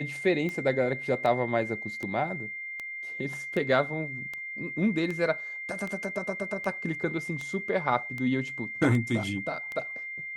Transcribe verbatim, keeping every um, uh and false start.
a diferença da galera que já tava mais acostumada, que eles pegavam. Um um deles era tá, tá, tá, tá, tá, tá, tá, tá, tá, clicando assim super rápido. E eu, tipo, tá, tá, Entendi. tá, tá.